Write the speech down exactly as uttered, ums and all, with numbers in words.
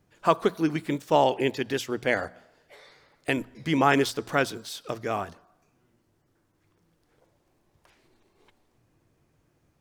how quickly we can fall into disrepair and be minus the presence of God.